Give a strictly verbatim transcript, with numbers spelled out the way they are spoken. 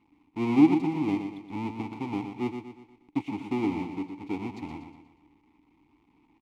We'll leave it in the lift and you can come up if, if you feel like it at any time.